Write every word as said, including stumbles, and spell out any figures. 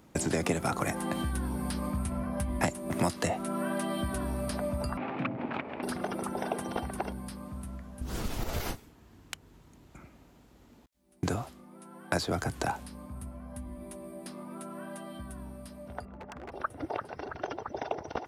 やつでよければこれ。はい、持って。どう？味わかった？